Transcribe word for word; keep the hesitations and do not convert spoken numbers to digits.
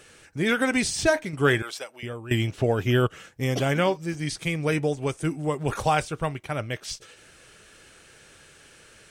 And these are going to be second graders that we are reading for here. And I know th- these came labeled with what, what class they're from. We kind of mixed